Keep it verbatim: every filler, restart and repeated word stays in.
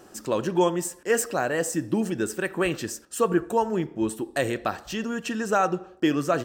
Cláudio Gomes esclarece dúvidas frequentes sobre como o imposto é repartido e utilizado pelos agentes